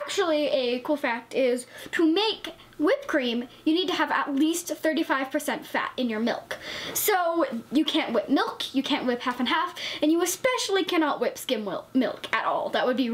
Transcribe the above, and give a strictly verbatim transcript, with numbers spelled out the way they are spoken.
Actually, a cool fact is to make whipped cream, you need to have at least thirty-five percent fat in your milk. So you can't whip milk, you can't whip half and half, and you especially cannot whip skim milk at all. That would be